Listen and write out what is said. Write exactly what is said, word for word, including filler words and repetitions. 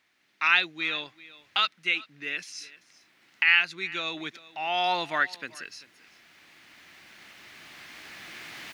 I will update this as we go with all of our expenses.